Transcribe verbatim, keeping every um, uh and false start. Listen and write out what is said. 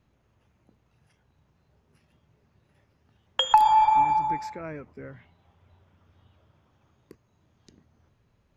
There's a big sky up there.